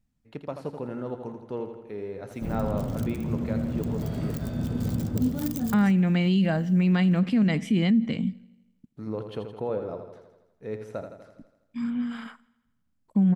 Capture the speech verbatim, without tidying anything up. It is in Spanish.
¿Qué pasó con el nuevo conductor eh, asignado al vehículo que antes yo conducía? Ay, no me digas, me imagino que un accidente. Lo chocó el auto. Exacto. ¿Cómo